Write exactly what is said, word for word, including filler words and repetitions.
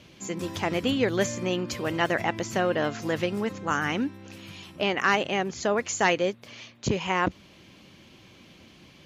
Cindy Kennedy. You're listening to another episode of Living with Lyme, and I am so excited to have